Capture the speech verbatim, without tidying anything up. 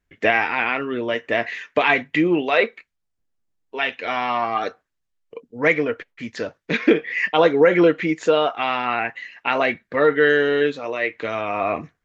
that. I, I don't really like that. But I do like like uh regular pizza. I like regular pizza. Uh I like burgers. I like uh